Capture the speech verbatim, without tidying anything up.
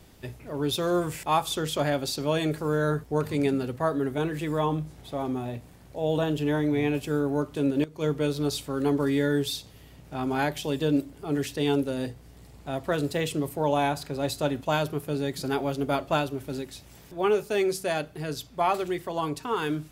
A reserve officer, so I have a civilian career working in the Department of Energy realm. So I'm an old engineering manager, worked in the nuclear business for a number of years. Um, I actually didn't understand the uh, presentation before last because I studied plasma physics and that wasn't about plasma physics. One of the things that has bothered me for a long time